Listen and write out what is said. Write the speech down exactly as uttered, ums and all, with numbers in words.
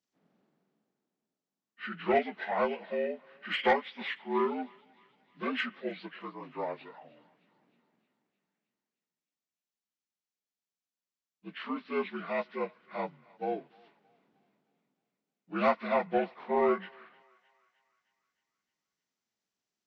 She drills a pilot hole, she starts the screw, then she pulls the trigger and drives it home. The truth is we have to have both. We have to have both courage